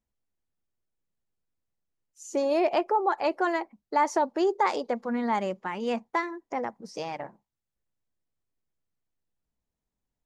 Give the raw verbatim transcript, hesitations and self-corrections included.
Sí, es como, es con la, la sopita y te ponen la arepa. Ahí está, te la pusieron.